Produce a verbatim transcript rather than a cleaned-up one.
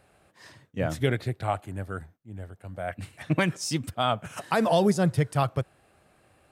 Yeah. Once you go to TikTok, you never you never come back. Once you pop. I'm always on TikTok, but